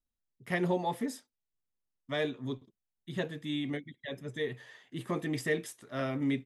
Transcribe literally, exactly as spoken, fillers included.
Kein Homeoffice, weil wo, ich hatte die Möglichkeit, weißt du, ich konnte mich selbst äh, mit